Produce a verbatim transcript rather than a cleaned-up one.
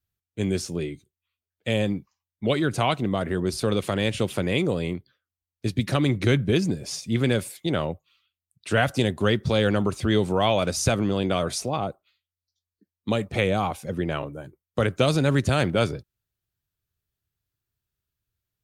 in this league. And what you're talking about here with sort of the financial finagling is becoming good business. Even if, you know, drafting a great player, number three overall at a seven million dollars slot might pay off every now and then, but it doesn't every time, does it?